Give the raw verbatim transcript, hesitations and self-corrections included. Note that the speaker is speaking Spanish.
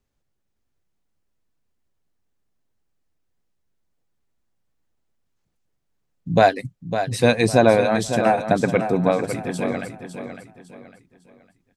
Vale, vale, Esa, esa vale. la verdad Esa, me esa la suena verdad me bastante suena bastante perturbadora, si te soy perturbadora, si te honesto. soy honesto.